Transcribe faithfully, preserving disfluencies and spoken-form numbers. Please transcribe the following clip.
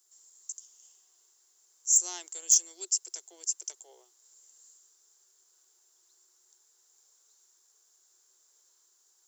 слайм, короче, ну вот типа такого, типа такого.